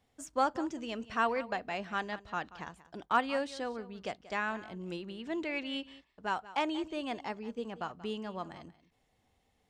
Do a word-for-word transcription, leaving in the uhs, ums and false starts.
Welcome to the Empowered by Baihana podcast, an audio show where we get down and maybe even dirty about anything and everything about being a woman.